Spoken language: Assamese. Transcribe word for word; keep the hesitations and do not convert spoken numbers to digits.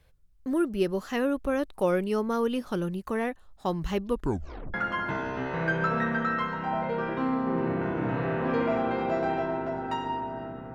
মোৰ ব্যৱসায়ৰ ওপৰত কৰ নিয়মাৱলী সলনি কৰাৰ সম্ভাৱ্য প্ৰ